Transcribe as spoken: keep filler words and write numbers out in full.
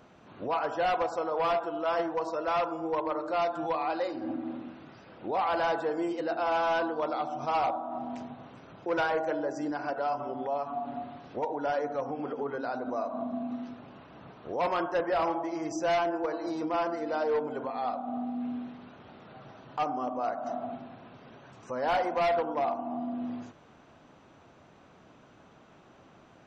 وأجاب صلوات الله وسلامه وبركاته عليه وعلى جميع الآل والأصحاب أولئك الذين هداهم الله وأولئك هم الأولى الألباب ومن تبعهم بإحسان والإيمان إلى يوم البعث. أما بعد، فيا عباد الله،